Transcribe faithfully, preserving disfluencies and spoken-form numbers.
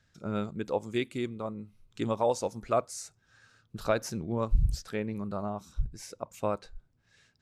äh, mit auf den Weg geben. Dann gehen wir raus auf den Platz. Um dreizehn Uhr das Training und danach ist Abfahrt.